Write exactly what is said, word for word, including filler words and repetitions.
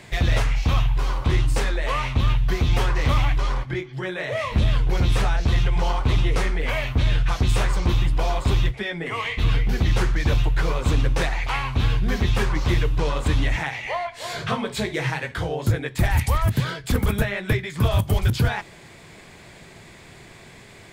L A, big silly, big money, big really. When I'm sliding in the mall and you hear me, I be slicing with these balls so you feel me. Let me rip it up for cuz in the back. Let me flip it, get a buzz in your hat. I'ma tell you how to cause an attack. Timberland ladies love on the track.